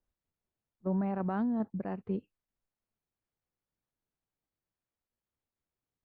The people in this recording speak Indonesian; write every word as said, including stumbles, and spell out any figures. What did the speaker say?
Lumer banget berarti.